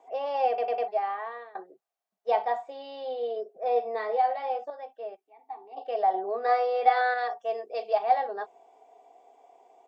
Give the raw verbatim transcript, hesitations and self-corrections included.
Eh, ya, ya casi eh, nadie habla de eso, de que decían también que la luna era, que el viaje a la luna